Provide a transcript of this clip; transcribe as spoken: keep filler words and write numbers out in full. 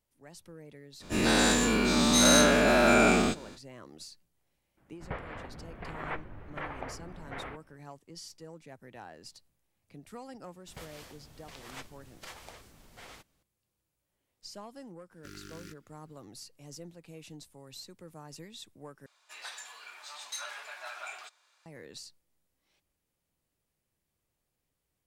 Respirators, exams. These approaches take time, money, and sometimes worker health is still jeopardized. Controlling overspray is doubly important. Solving worker exposure problems has implications for supervisors, workers, and